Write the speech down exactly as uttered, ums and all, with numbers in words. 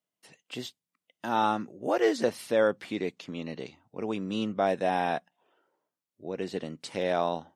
just um, what is a therapeutic community? What do we mean by that? What does it entail?